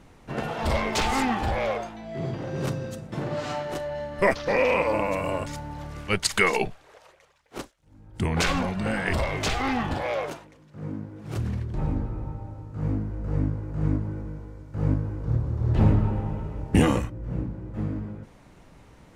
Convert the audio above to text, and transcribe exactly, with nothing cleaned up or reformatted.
Ha ha! Let's go. Don't have all day. Yeah.